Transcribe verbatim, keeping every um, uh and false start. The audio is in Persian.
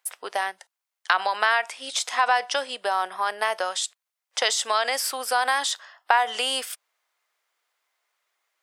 بودند. اما مرد هیچ توجهی به آنها نداشت. چشمان سوزانش بر لیف